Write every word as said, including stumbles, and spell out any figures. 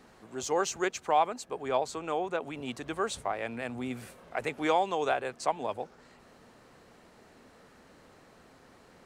resource-rich province, but we also know that we need to diversify, and, and we've, I think we all know that at some level.